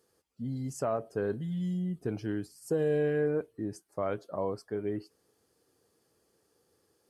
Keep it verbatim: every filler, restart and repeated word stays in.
Die Satellitenschüssel ist falsch ausgerichtet.